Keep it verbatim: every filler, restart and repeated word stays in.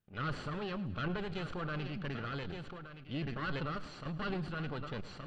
నా సమయం దండగ చేసుకోవడానికి ఇక్కడికి రాలేదు. ఈ పాత్ర సంపాదించడానికి వచ్చాను.